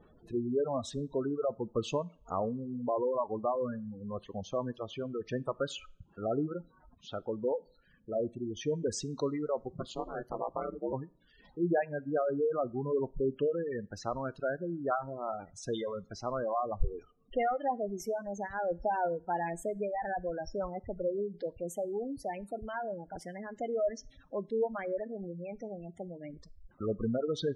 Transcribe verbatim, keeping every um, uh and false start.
distribuyeron a cinco libras por persona, a un valor acordado en nuestro Consejo de Administración de ochenta pesos la libra. Se acordó la distribución de cinco libras por persona de esta lata agroecológica, y ya en el día de ayer algunos de los productores empezaron a extraer y ya se empezaron a llevar a las bodegas. ¿Qué otras decisiones han adoptado para hacer llegar a la población este producto que, según se ha informado en ocasiones anteriores, obtuvo mayores rendimientos en este momento? Lo primero que se